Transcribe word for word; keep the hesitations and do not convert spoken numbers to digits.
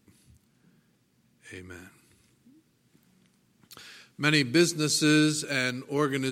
Amen. Many businesses and organizations